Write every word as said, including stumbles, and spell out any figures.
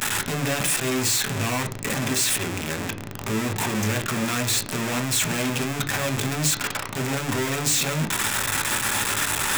In that face dark and disfigured, who could recognize the once radiant countenance of Mongolian young